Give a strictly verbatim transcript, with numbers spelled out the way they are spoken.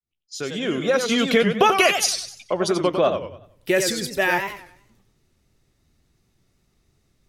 So, so you, you, yes, you, you can, can book it! it! Over to the book club. Guess, Guess who's, who's back? back?